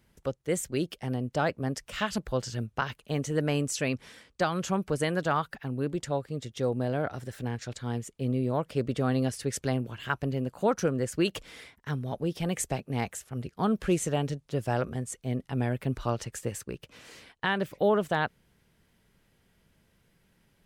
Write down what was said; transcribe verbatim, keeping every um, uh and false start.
But this week, an indictment catapulted him back into the mainstream. Donald Trump was in the dock, and we'll be talking to Joe Miller of the Financial Times in New York. He'll be joining us to explain what happened in the courtroom this week and what we can expect next from the unprecedented developments in American politics this week. And if all of that